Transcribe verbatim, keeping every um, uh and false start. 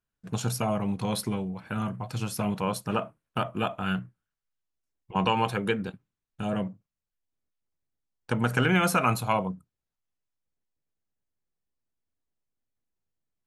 اتناشر ساعة ورا متواصلة وأحيانا اربعتاشر ساعة متواصلة. لا لا لا يعني موضوع متعب جدا. يا رب. طب ما تكلمني مثلا عن صحابك.